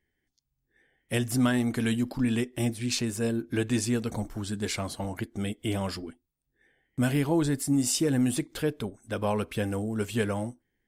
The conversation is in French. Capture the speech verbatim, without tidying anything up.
Elle dit même que le ukulélé induit chez elle le désir de composer des chansons rythmées et enjouées. Marie-Rose est initiée à la musique très tôt, d'abord le piano, le violon,